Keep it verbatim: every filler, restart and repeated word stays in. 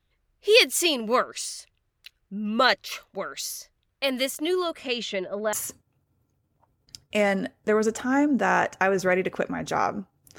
He had seen worse. Much worse. And this new location allowed... And there was a time that I was ready to quit my job.